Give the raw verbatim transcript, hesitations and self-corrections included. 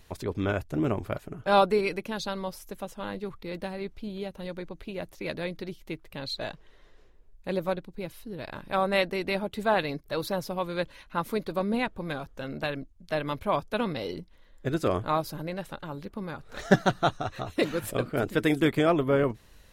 måste gå på möten med de cheferna. Ja, det, det kanske han måste, fast har han gjort det. Det här är ju P ett, han jobbar ju på P tre. Det har ju inte riktigt kanske... Eller var det på P fyra? Ja, ja nej, det, det har tyvärr inte. Och sen så har vi väl... Han får inte vara med på möten där, där man pratar om mig. Är det så? Ja, så han är nästan aldrig på möten. Det går så skönt. För jag tänkte, du kan ju aldrig börja jobba